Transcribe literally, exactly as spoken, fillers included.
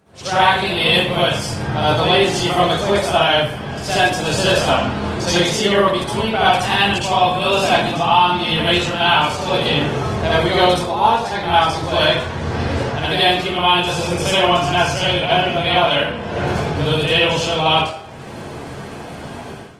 Tracking the inputs, uh, the latency from the clicks that I've sent to the system. So you can see here we're between about ten and twelve milliseconds on the Razr mouse clicking. And then we go to the Logitech mouse and click. And again, keep in mind this isn't to say one's necessarily better than the other, because the data will show up